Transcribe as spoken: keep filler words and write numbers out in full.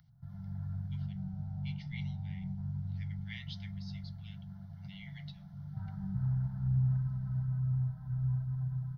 With each renal vein will have a branch that receives blood from the ureter.